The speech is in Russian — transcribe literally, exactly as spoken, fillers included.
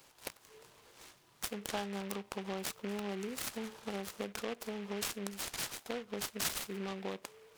центральная группа войск мила лиса разведрота восемьдесят шестой восемьдесят седьмой год